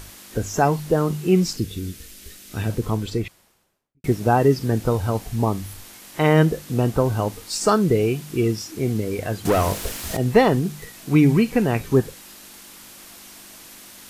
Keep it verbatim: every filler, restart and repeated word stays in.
the Southdown Institute, I had the conversation because that is Mental Health Month, and Mental Health Sunday is in May as well. And then we reconnect with